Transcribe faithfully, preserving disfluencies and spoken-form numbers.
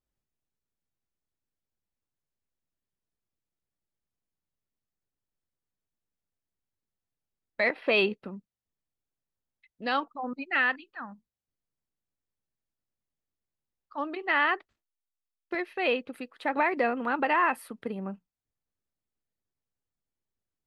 Perfeito. Não, combinado, então. Combinado, perfeito. Fico te aguardando. Um abraço, prima.